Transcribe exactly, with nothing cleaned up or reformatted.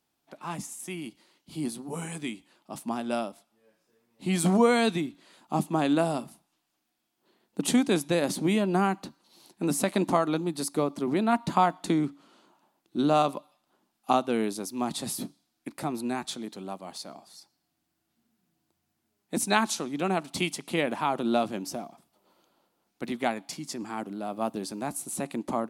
But I see He is worthy of my love. He's worthy of my love. The truth is this, we are not, in the second part, let me just go through. We're not taught to love others as much as it comes naturally to love ourselves. It's natural. You don't have to teach a kid how to love himself. But you've got to teach him how to love others. And that's the second part